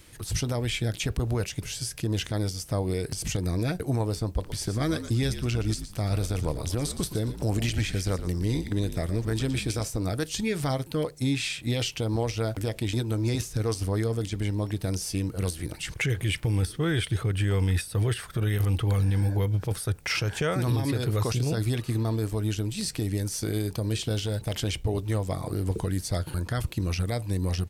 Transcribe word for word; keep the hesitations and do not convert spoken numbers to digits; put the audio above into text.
sprzedały się jak ciepłe bułeczki. Wszystkie mieszkania zostały sprzedane, umowy są podpisywane i jest duża lista rezerwowa. W związku z tym umówiliśmy się z radnymi gminy Tarnów, będziemy się zastanawiać, czy nie warto iść jeszcze może w jakieś jedno miejsce rozwojowe, gdzie będziemy mogli ten S I M rozwinąć. Czy jakieś pomysły, jeśli chodzi o miejscowość, w której ewentualnie mogłaby powstać trzecia no mamy w Koszyczach Wielkich, mamy w Woli Rzymdziskiej, więc to myślę, że ta część południowa w okolicach Łękawki, może Radnej, może